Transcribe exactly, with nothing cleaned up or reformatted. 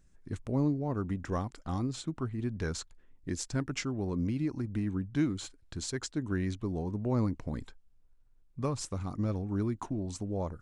If boiling water be dropped on the superheated disc, its temperature will immediately be reduced to six degrees below the boiling point. Thus, the hot metal really cools the water.